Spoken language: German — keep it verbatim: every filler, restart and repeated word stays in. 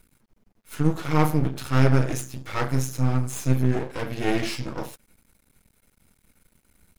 Flughafenbetreiber ist die Pakistan Civil Aviation Authority.